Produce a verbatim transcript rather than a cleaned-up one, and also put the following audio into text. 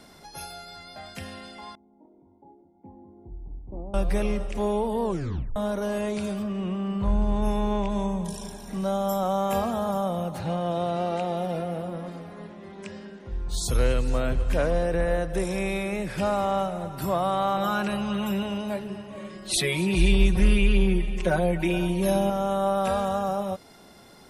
പകൽ പോൽ മറയുന്നു നാഥ, ശ്രമകരദേഹാധ്വാനങ്ങൾ ചെയ്തിട്ടടിയാ